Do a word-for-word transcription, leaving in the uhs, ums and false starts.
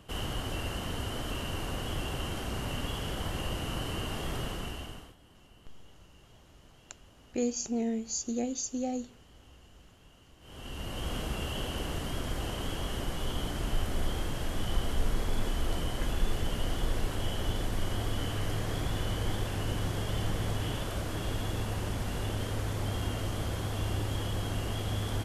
песня сияй сияй.